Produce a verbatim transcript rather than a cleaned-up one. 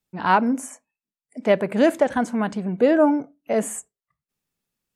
abends. Der Begriff der transformativen Bildung ist